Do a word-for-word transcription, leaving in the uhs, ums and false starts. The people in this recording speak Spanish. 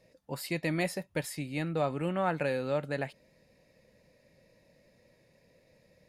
o siete meses persiguiendo a Bruno alrededor de la